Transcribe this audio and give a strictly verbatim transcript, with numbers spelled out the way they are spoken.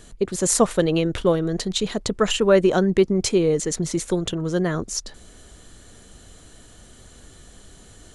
It was a softening employment, and she had to brush away the unbidden tears as Missus Thornton was announced.